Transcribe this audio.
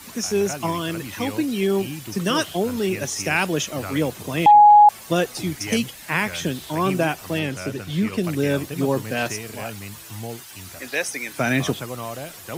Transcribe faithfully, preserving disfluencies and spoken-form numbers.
focuses on helping you to not only establish a real plan, but to take action on that plan so that you can live your best life. Investing in financial